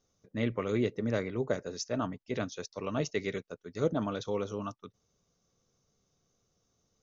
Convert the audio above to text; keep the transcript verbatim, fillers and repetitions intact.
neil pole õieti midagi lugeda, sest enamik kirjandusest olla naiste kirjutatud ja õrnemale soole suunatud.